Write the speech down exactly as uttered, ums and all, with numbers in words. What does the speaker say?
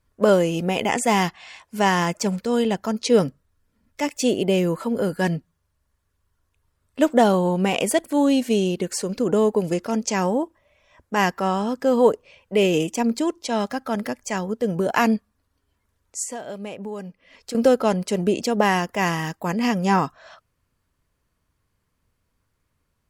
Bởi mẹ đã già và chồng tôi là con trưởng. Các chị đều không ở gần. Lúc đầu mẹ rất vui vì được xuống thủ đô cùng với con cháu. Bà có cơ hội để chăm chút cho các con các cháu từng bữa ăn. Sợ mẹ buồn, chúng tôi còn chuẩn bị cho bà cả quán hàng nhỏ.